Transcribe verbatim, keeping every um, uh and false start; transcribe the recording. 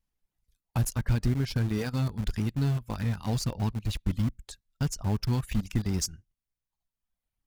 Als akademischer Lehrer und Redner war er außerordentlich beliebt, als Autor viel gelesen.